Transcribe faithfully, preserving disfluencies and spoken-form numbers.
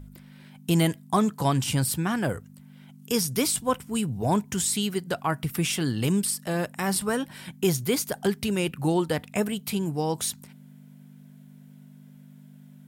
in an unconscious manner. Is this what we want to see with the artificial limbs uh, as well? Is this the ultimate goal, that everything works